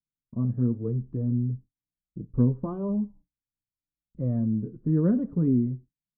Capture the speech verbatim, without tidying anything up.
on her LinkedIn profile. And theoretically,